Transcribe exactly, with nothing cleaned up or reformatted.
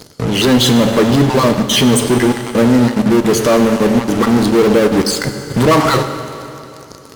Женщина погибла, мужчина с пулевым ранением был доставлен в одну из больниц города Одессы. В рамках